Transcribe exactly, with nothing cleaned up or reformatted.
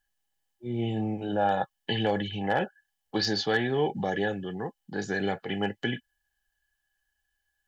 Y en la, en la original, pues eso ha ido variando, ¿no? Desde la primera película